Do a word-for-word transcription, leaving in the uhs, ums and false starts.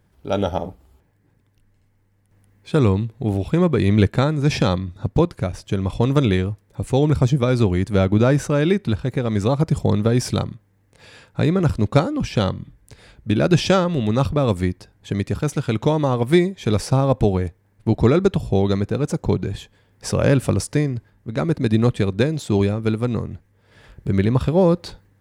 לנהר. שלום וברוכים הבאים לכאן זה שם, הפודקאסט של מכון ון ליר, הפורום לחשיבה אזורית והאגודה הישראלית לחקר המזרח התיכון והאסלאם. האם אנחנו כאן או שם? בלעד השם הוא מונח בערבית שמתייחס לחלקו המערבי של הסהר הפורה, והוא כולל בתוכו גם את ארץ הקודש, ישראל, פלסטין וגם את מדינות ירדן, סוריה ולבנון. במילים אחרות,